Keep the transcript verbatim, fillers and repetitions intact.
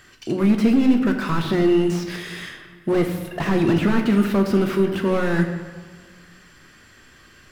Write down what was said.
Were you taking any precautions with how you interacted with folks on the food tour?